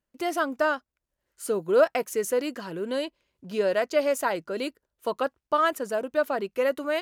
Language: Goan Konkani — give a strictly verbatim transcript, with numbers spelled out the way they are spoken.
कितें सांगता? सगळ्यो ऍक्सेसरी घालूनय गियराचे हे सायकलीक फकत पांच हजार रुपया फारीक केले तुवें?